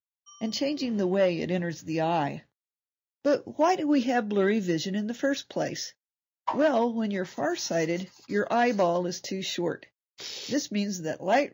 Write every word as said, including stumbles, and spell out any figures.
and changing the way it enters the eye. But why do we have blurry vision in the first place? Well, when you're farsighted, your eyeball is too short. This means that light